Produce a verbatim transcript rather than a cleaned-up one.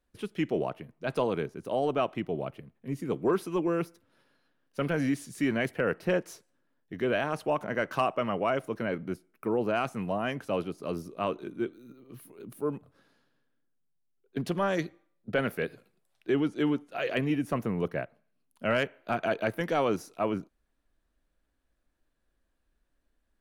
It's just people watching. That's all it is. It's all about people watching. And you see the worst of the worst. Sometimes you see a nice pair of tits. You get an ass walking. I got caught by my wife looking at this girl's ass in line because I was just, I was out. For, and to my benefit, it was, it was, I, I needed something to look at. All right. I, I think I was, I was,